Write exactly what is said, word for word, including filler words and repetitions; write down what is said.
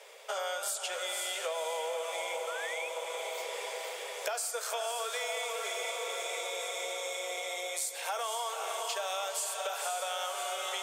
از که ایرانی دست خالی نیست، هر آن کس به حرم